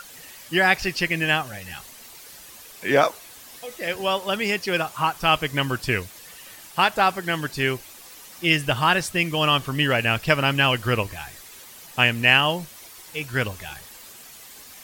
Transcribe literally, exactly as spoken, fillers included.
You're actually chickening out right now. Yep. Okay, well, let me hit you with a hot topic number two. Hot topic number two is the hottest thing going on for me right now. Kevin, I'm now a griddle guy. I am now a griddle guy.